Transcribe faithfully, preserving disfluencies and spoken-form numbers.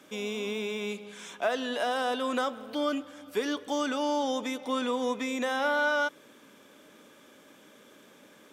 الآل نبض في القلوب قلوبنا.